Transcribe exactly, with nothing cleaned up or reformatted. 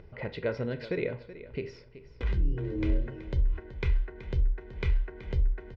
Catch you guys in the next video. Peace.